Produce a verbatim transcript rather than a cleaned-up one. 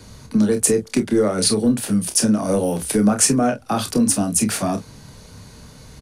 Rezeptgebühr, also rund fünfzehn Euro für maximal achtundzwanzig Fahrten.